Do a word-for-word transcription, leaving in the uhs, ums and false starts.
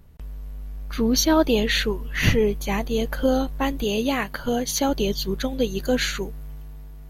竹鞘蝶属是蛱蝶科斑蝶亚科鞘蝶族中的一个属。